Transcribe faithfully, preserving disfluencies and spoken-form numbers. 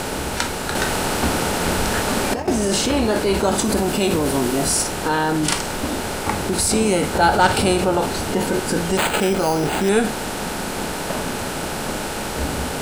It's a shame that they've got two different cables on this. Um, you see it, that, that cable looks different to this cable on here.